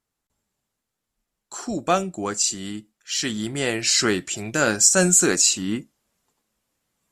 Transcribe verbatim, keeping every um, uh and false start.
库班国旗是一面水平的三色旗。